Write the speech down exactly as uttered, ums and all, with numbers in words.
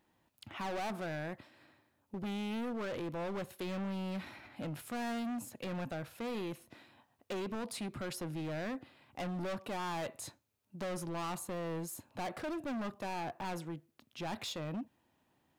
However, we were able, with family and friends and with our faith, able to persevere and look at those losses that could have been looked at as rejection